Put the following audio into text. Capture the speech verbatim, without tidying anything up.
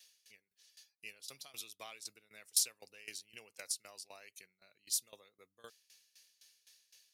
And, you know, sometimes those bodies have been in there for several days, and you know what that smells like, and uh, you smell the, the burnt